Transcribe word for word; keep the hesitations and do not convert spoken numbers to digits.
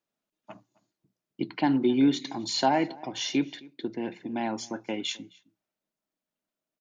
It can be used on site or shipped to the female's location.